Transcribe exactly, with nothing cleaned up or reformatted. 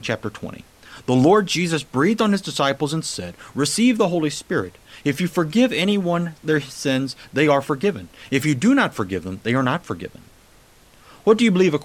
chapter twenty. The Lord Jesus breathed on his disciples and said, "Receive the Holy Spirit. If you forgive anyone their sins, they are forgiven. If you do not forgive them, they are not forgiven." What do you believe